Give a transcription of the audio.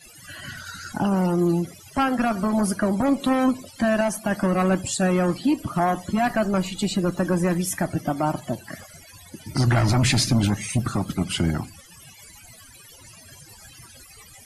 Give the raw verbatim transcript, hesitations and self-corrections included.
Um, punk rock był muzyką buntu, teraz taką rolę przejął hip-hop. Jak odnosicie się do tego zjawiska, pyta Bartek. Zgadzam się z tym, że hip-hop to przejął.